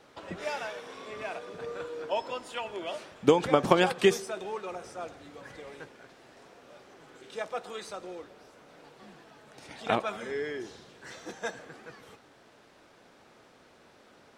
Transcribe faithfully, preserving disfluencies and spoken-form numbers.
On compte sur vous. Hein. Donc ma première question. Qui a trouvé ça drôle dans la salle, en théorie? Qui n'a pas trouvé ça drôle? Qui n'a pas vu?